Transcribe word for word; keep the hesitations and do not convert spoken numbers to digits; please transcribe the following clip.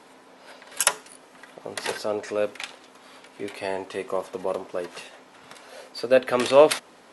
Once it's unclipped, you can take off the bottom plate. So that comes off.